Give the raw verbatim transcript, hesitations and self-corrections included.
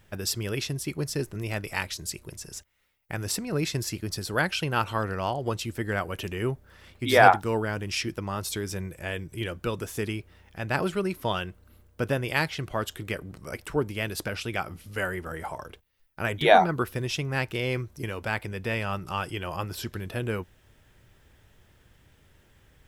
had the simulation sequences, then they had the action sequences. And the simulation sequences were actually not hard at all once you figured out what to do. You just yeah. had to go around and shoot the monsters and, and, you know, build the city. And that was really fun. But then the action parts could get, like, toward the end especially, got very, very hard. And I do yeah. remember finishing that game, you know, back in the day on, uh, you know, on the Super Nintendo.